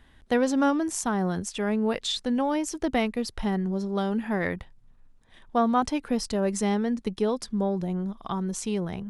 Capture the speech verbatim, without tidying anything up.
There was a moment's silence during which the noise of the banker's pen was alone heard, while Monte Cristo examined the gilt moulding on the ceiling.